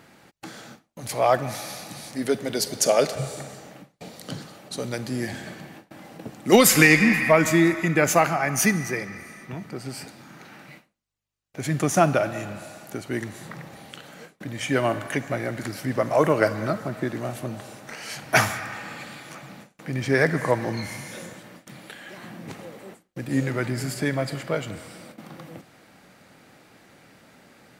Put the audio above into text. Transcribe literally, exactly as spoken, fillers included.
und fragen, wie wird mir das bezahlt, sondern die loslegen, weil sie in der Sache einen Sinn sehen. Das ist das Interessante an ihnen. Deswegen bin ich hier, man kriegt man hier ein bisschen wie beim Autorennen, ne? Man geht immer von, bin ich hierher gekommen, um mit Ihnen über dieses Thema zu sprechen.